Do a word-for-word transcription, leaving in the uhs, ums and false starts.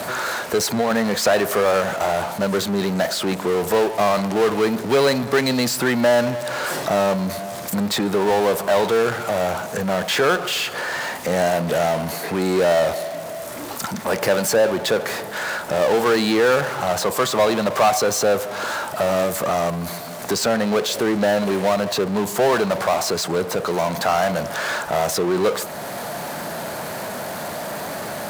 this morning. Excited for our uh, members meeting next week. We'll vote on, Lord willing, bringing these three men um, into the role of elder uh, in our church. And um, we, uh, like Kevin said, we took uh, over a year. Uh, so first of all, even the process of, of um, discerning which three men we wanted to move forward in the process with took a long time. And uh, so we looked